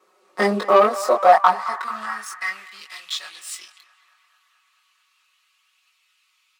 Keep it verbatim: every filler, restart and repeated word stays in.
and also by unhappiness, envy, and jealousy.